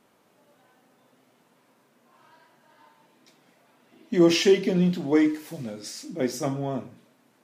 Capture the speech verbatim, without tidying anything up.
You are shaken into wakefulness by someone.